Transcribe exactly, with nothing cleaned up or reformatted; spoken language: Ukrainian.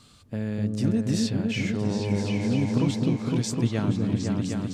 ділитися, що ми не просто християни.